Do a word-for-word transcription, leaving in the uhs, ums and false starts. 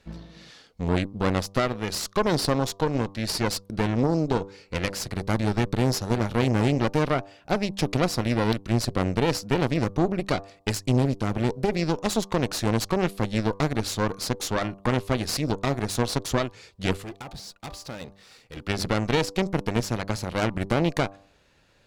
Muy buenas tardes. Comenzamos con noticias del mundo. El exsecretario de prensa de la Reina de Inglaterra ha dicho que la salida del príncipe Andrés de la vida pública es inevitable debido a sus conexiones con el fallido agresor sexual, con el fallecido agresor sexual Jeffrey Epstein. El príncipe Andrés, quien pertenece a la Casa Real Británica,